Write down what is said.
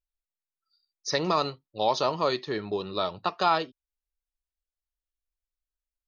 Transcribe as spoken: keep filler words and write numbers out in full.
請問我想去屯門良德街